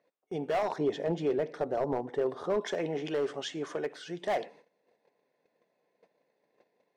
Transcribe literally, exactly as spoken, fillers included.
In België is Engie Electrabel momenteel de grootste energieleverancier voor elektriciteit.